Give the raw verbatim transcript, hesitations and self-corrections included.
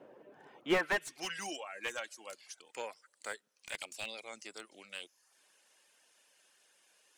Je vetë zbuluar, le ta quajmë kështu. Po, ta e kam thënë edhe rrën tjetër, unë